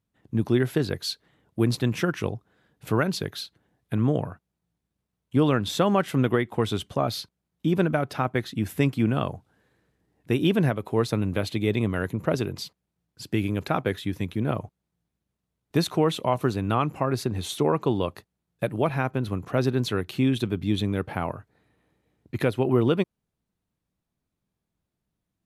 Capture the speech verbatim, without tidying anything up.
nuclear physics, Winston Churchill, forensics, and more. You'll learn so much from the Great Courses Plus, even about topics you think you know. They even have a course on investigating American presidents, speaking of topics you think you know. This course offers a nonpartisan historical look at what happens when presidents are accused of abusing their power. Because what we're living